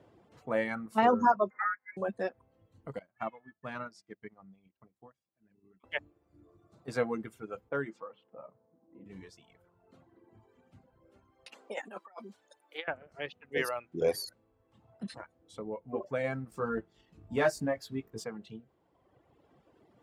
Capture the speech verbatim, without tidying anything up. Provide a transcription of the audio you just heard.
plan for... I'll have a problem with it. Okay, how about we plan on skipping on the twenty-fourth? And then we would... Okay. Is everyone good for the thirty-first, though? New Year's Eve. Yeah, no problem. Yeah, I should be yes. around. Yes. Okay. So we'll, we'll plan for, yes, next week, the seventeenth.